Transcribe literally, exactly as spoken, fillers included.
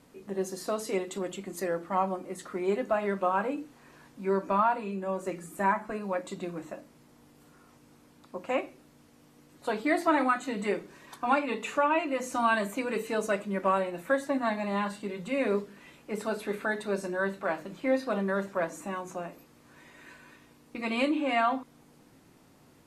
that is associated to what you consider a problem is created by your body, your body knows exactly what to do with it. Okay? So here's what I want you to do. I want you to try this on and see what it feels like in your body. And the first thing that I'm going to ask you to do is what's referred to as an earth breath. And here's what an earth breath sounds like. You're going to inhale